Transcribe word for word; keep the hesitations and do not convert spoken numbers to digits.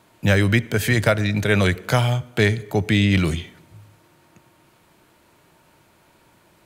ne-a iubit pe fiecare dintre noi ca pe copiii Lui.